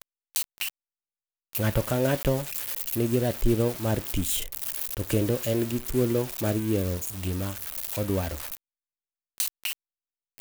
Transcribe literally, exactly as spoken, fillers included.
Ng'ato ka ng'ato nigi ratiro mar tich, to kendo en gi thuolo mar yiero gima odwaro.